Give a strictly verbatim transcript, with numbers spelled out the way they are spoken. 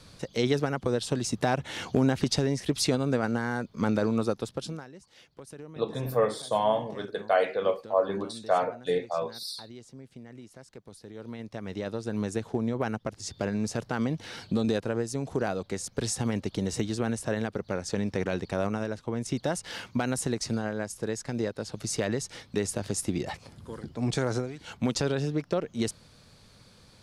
Ellas van a poder solicitar una ficha de inscripción donde van a mandar unos datos personales. Posteriormente, looking for a song with the title of Hollywood Star Playhouse. A diez semifinalistas que posteriormente a mediados del mes de junio van a participar en un certamen donde a través de un jurado, que es precisamente quienes ellos van a estar en la preparación integral de cada una de las jovencitas, van a seleccionar a las tres candidatas oficiales de esta festividad. Correcto. Muchas gracias, David. Muchas gracias, Víctor. Y